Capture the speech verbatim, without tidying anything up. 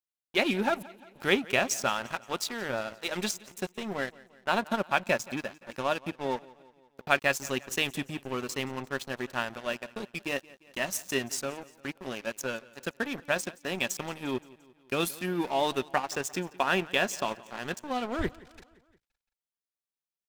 Yeah, you have great guests on. How, what's your? Uh, I'm just. It's a thing where not a ton of podcasts do that. Like a lot of people, the podcast is like the same two people or the same one person every time. But like I feel like you get guests in so frequently. That's a. It's a pretty impressive thing. As someone who goes through all of the process to find guests all the time, it's a lot of work.